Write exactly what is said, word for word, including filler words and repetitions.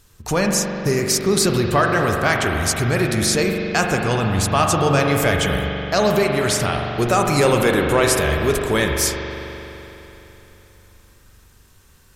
Quince, they exclusively partner with factories committed to safe, ethical, and responsible manufacturing. Elevate your style without the elevated price tag with Quince.